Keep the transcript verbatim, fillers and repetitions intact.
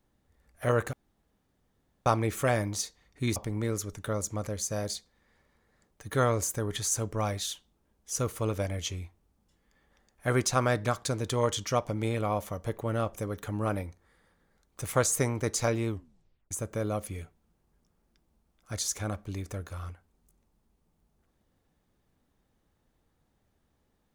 Erica, family friend who used to having meals with the girl's mother, said, "The girls, they were just so bright, so full of energy. Every time I knocked on the door to drop a meal off or pick one up, they would come running. The first thing they tell you is that they love you. I just cannot believe they're gone."